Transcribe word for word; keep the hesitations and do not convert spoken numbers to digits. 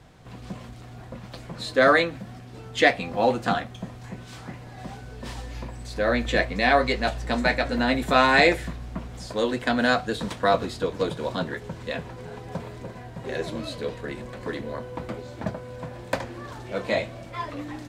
Stirring, checking all the time. Stirring, checking. Now we're getting up to come back up to ninety-five. Slowly coming up. This one's probably still close to one hundred. Yeah. Yeah, this one's still pretty pretty warm. Okay.